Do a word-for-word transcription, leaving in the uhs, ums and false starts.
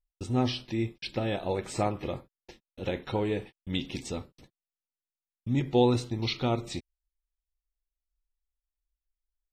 Znaš ti šta je Aleksandra, rekao je Mikica. Mi bolesni muškarci.